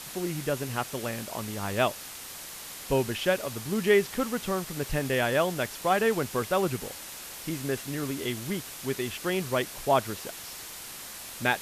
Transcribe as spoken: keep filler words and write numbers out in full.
Hopefully he doesn't have to land on the I L. Bo Bichette of the Blue Jays could return from the ten-day I L next Friday when first eligible. He's missed nearly a week with a strained right quadriceps. Matt